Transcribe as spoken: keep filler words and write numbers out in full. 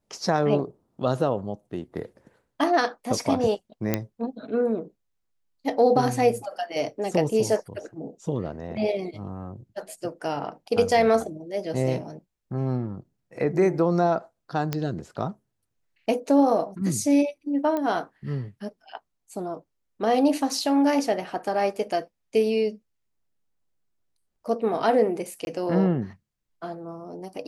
着ちゃはい。う技を持っていて、ああ、そこは確かに。ね。うんうん。オーバーサイズうん。とかで、なんか そう T シャツそうそうそう。とかも、そうだね。うね、ん。シャツとか着れちゃいなるほど。ますもんね、女性ね。はね。うん。え、で、うん、どんな感じなんですか？えっと、うん。私は、うん。なんか、その、前にファッション会社で働いてたっていうこともあるんですけど、うん。あの、なんか